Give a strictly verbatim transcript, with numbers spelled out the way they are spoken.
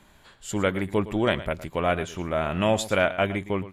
sull'agricoltura, in particolare sulla nostra agricoltura